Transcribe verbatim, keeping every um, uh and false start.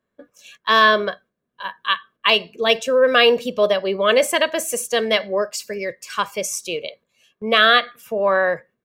Um, I, I like to remind people that we want to set up a system that works for your toughest student, not for